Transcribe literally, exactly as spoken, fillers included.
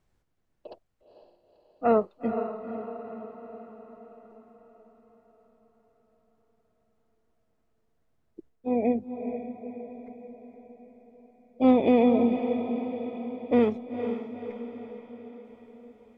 ờ ừ. Ừ, ừ, ừ, ừ, ừ, ừ. Ừ.